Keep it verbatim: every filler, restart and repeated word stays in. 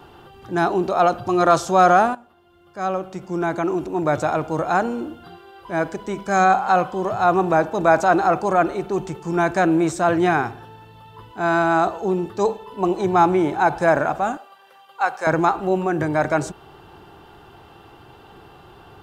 Nah, untuk alat pengeras suara, kalau digunakan untuk membaca Al-Quran, ya, ketika Al-Quran, pembacaan Al-Quran itu digunakan misalnya uh, untuk mengimami agar apa? Agar makmum mendengarkan